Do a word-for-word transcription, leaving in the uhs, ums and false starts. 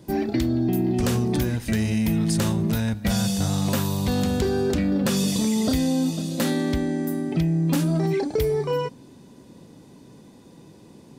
through the fields of the battle.